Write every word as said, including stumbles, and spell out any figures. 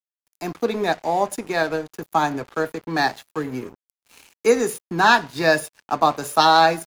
and putting that all together to find the perfect match for you. It is not just about the size